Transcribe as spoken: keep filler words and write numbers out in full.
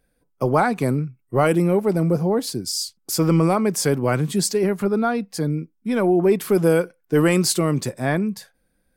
a wagon riding over them with horses. So the Melamed said, why don't you stay here for the night? And, you know, we'll wait for the, the rainstorm to end.